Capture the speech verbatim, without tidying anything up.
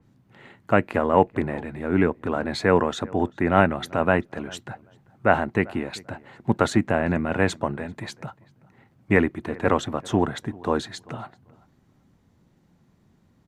Kaikkialla oppineiden ja ylioppilaiden seuroissa puhuttiin ainoastaan väittelystä, vähän tekijästä, mutta sitä enemmän respondentista. Mielipiteet erosivat suuresti toisistaan.